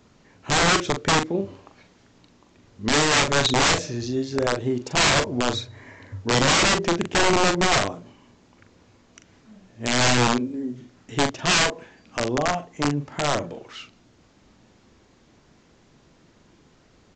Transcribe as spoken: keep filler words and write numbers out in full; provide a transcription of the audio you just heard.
hundreds of people. Many of his messages that he taught was related to the kingdom of God. And he taught a lot in parables.